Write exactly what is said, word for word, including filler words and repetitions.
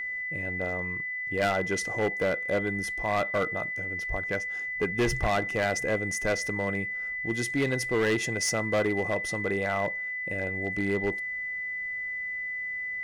And um, yeah, I just hope that Evan's pod, or not Evan's podcast, that this podcast, Evan's testimony, will just be an inspiration to somebody, will help somebody out, and we'll be able to